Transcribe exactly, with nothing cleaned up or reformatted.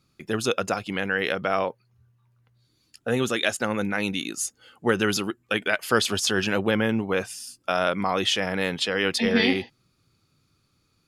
there was a, a documentary about, I think it was like S N L in the nineties, where there was a, like that first resurgence of women with uh, Molly Shannon, Sherry O'Terry. Mm-hmm.